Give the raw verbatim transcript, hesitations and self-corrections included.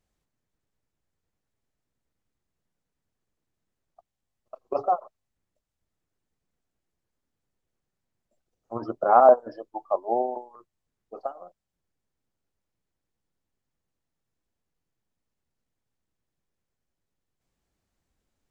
Gostava de praia, de pouco calor. Gostava?